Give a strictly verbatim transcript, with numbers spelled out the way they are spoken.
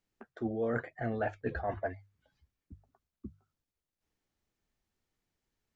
to work and left the company.